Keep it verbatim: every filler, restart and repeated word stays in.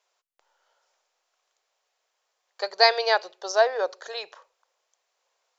когда меня тут позовет клип